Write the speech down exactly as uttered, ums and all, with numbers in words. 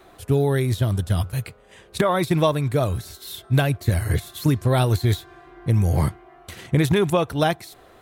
stories on the topic. Stories involving ghosts, night terrors, sleep paralysis, and more. In his new book, Lex,